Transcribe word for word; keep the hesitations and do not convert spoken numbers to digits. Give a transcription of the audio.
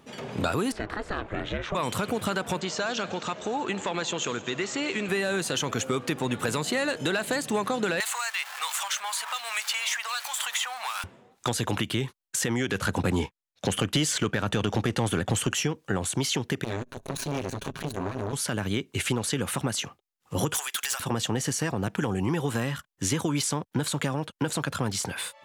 Bah oui, c'est très simple. J'ai le choix entre un contrat d'apprentissage, un contrat pro, une formation sur le P D C, une V A E sachant que je peux opter pour du présentiel, de la FEST ou encore de la F O A D. Non, franchement, c'est pas mon métier, je suis dans la construction, moi. Quand c'est compliqué, c'est mieux d'être accompagné. Constructis, l'opérateur de compétences de la construction, lance Mission T P E pour conseiller les entreprises de moins de onze salariés et financer leur formation. Retrouvez toutes les informations nécessaires en appelant le numéro vert zéro huit cents neuf cent quarante neuf cent quatre-vingt-dix-neuf.